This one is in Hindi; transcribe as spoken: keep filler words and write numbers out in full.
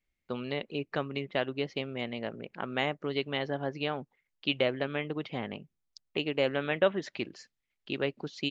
तुमने एक कंपनी चालू किया, सेम मैंने कंपनी। अब मैं प्रोजेक्ट में ऐसा फंस गया हूँ कि डेवलपमेंट कुछ है नहीं। ठीक है, डेवलपमेंट ऑफ स्किल्स, कि भाई कुछ सीख